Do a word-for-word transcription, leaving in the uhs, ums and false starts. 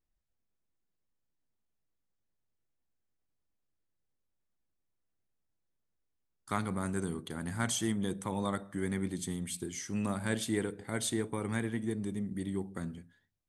Kanka bende de yok yani, her şeyimle tam olarak güvenebileceğim, işte şunla her şeyi her şey yaparım, her yere giderim dediğim biri yok bence.